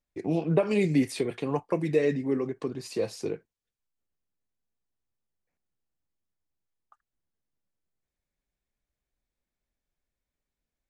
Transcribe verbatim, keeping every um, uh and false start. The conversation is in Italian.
Un dammi un indizio perché non ho proprio idee di quello che potresti essere.